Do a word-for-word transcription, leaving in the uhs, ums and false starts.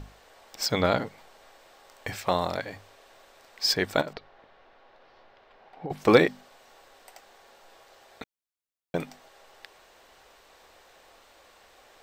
So now, if I save that, hopefully,